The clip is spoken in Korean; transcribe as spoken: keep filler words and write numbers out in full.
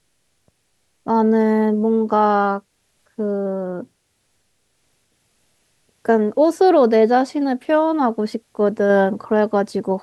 나는 뭔가 그 약간 옷으로 내 자신을 표현하고 싶거든. 그래가지고